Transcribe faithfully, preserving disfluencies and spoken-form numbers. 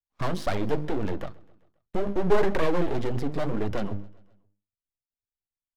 हांव साई दत्त उलयतां. पूण उबर ट्रॅव्हल एजन्सींतल्यान उलयतां न्हू?